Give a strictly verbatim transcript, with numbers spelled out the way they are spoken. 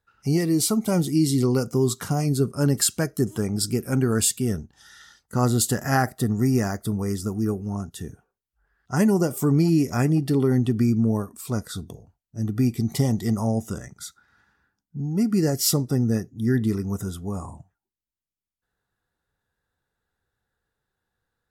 And yet it is sometimes easy to let those kinds of unexpected things get under our skin, cause us to act and react in ways that we don't want to. I know that for me, I need to learn to be more flexible and to be content in all things. Maybe that's something that you're dealing with as well.